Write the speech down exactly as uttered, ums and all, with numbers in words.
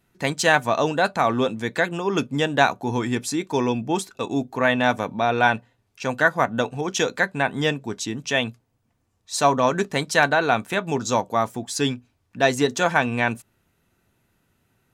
Thánh cha và ông đã thảo luận về các nỗ lực nhân đạo của Hội hiệp sĩ Columbus ở Ukraine và Ba Lan trong các hoạt động hỗ trợ các nạn nhân của chiến tranh. Sau đó, Đức Thánh Cha đã làm phép một giỏ quà phục sinh, đại diện cho hàng ngàn